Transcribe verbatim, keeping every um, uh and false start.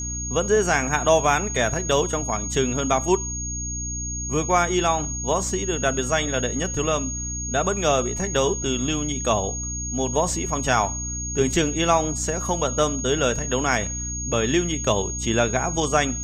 vẫn dễ dàng hạ đo ván kẻ thách đấu trong khoảng chừng hơn ba phút. Vừa qua Y Long, võ sĩ được đặt biệt danh là đệ nhất Thiếu Lâm, đã bất ngờ bị thách đấu từ Lưu Nhị Cẩu, một võ sĩ phong trào. Tưởng chừng Y Long sẽ không bận tâm tới lời thách đấu này, bởi Lưu Nhị Cẩu chỉ là gã vô danh